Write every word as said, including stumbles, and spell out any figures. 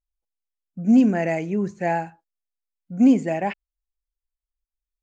بني مرايوثا، بني زرح.